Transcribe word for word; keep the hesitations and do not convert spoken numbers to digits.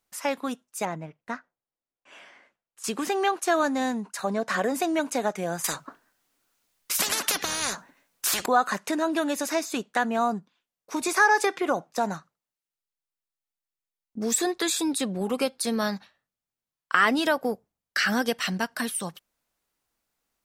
살고 있지 않을까? 지구 생명체와는 전혀 다른 생명체가 되어서. 생각해봐. 지구와 같은 환경에서 살 수 있다면 굳이 사라질 필요 없잖아. 무슨 뜻인지 모르겠지만 아니라고 강하게 반박할 수 없...